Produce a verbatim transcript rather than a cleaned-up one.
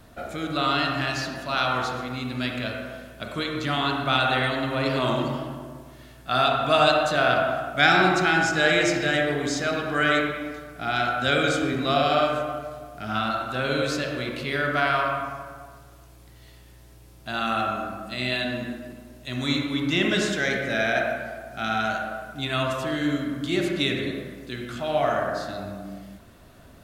Food Lion has some flowers if you need to make a, a quick jaunt by there on the way home. Uh, but uh, Valentine's Day is a day where we celebrate uh, those we love, uh, those that we care about, um, and and we, we demonstrate that, uh, you know, through gift giving, through cards and